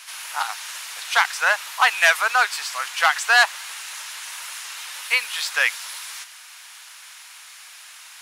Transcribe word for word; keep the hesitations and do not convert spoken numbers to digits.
Ah, there's tracks there. I never noticed those tracks there. Interesting.